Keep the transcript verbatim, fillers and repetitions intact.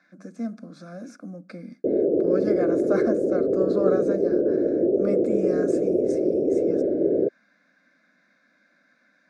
de tiempo, ¿sabes? Como que puedo llegar hasta estar dos horas allá metida, sí, sí, sí, es